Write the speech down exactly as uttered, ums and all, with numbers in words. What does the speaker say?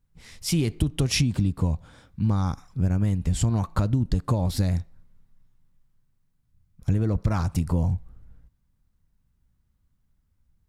Sì, è tutto ciclico, ma veramente sono accadute cose a livello pratico